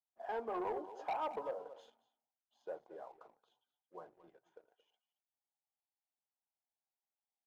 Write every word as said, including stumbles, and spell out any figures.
"Emerald tablet," said the alchemist when he had finished.